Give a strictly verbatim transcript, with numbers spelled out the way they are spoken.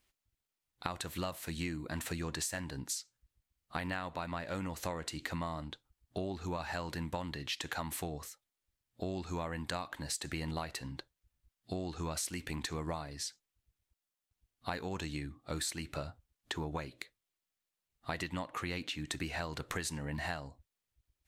Out of love for you and for your descendants, I now by my own authority command all who are held in bondage to come forth, all who are in darkness to be enlightened, all who are sleeping to arise. I order you, O sleeper, to awake. I did not create you to be held a prisoner in hell.